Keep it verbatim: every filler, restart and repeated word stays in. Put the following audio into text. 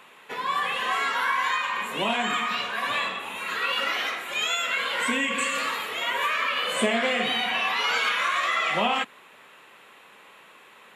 One, six, seven, one.